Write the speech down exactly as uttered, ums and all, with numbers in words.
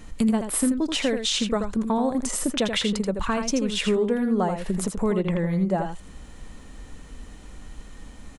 In that simple church, she brought them all into subjection to the piety which ruled her in life and supported her in death.